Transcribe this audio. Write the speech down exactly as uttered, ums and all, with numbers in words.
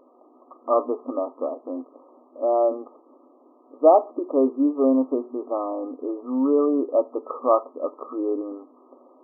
of the semester, I think. And that's because user interface design is really at the crux of creating